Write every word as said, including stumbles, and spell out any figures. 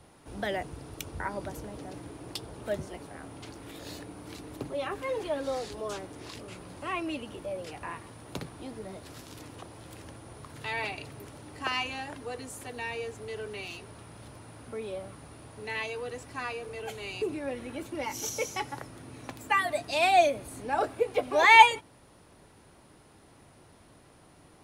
But uh, I hope I smack them for this next round. Wait, I'm trying to get a little more. I didn't mean to get that in your eye. You good. Alright. Kaya, what is Sanaya's middle name? Bria. Naya, what is Kaya's middle name? Get ready to get smacked. Stop the S. No, what?